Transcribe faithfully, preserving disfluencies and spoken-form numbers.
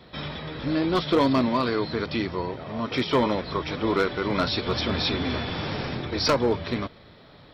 Nel nostro manuale operativo non ci sono procedure per una situazione simile. Pensavo che non...